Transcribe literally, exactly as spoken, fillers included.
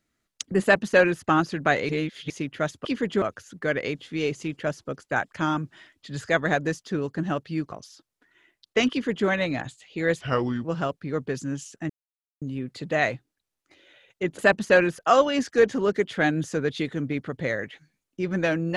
This episode is sponsored by H V A C Trust Books. Thank you for joining us. Go to H V A C trust books dot com to discover how this tool can help you. Thank you for joining us. Here is how we will help your business and you today. This episode is always good to look at trends so that you can be prepared. Even though